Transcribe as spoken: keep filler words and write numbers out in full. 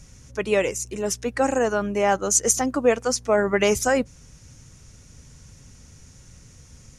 superiores y los picos redondeados están cubiertos por brezo y